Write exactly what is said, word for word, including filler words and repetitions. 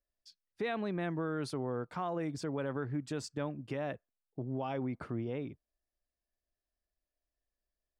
family members or colleagues or whatever who just don't get why we create.